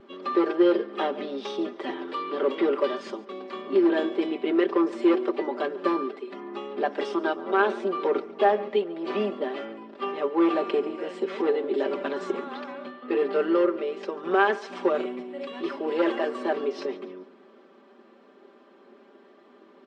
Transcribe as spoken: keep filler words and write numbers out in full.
Perder a mi hijita me rompió el corazón. Y durante mi primer concierto como cantante, la persona más importante en mi vida, mi abuela querida, se fue de mi lado para siempre. Pero el dolor me hizo más fuerte y juré alcanzar mi sueño.